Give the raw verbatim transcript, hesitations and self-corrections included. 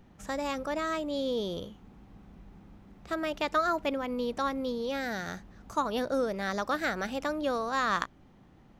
แสดงก็ได้นี่ทำไมแกต้องเอาเป็นวันนี้ตอนนี้อ่ะของอย่างอื่นนะเราก็หามาให้ตั้งเยอะอ่ะ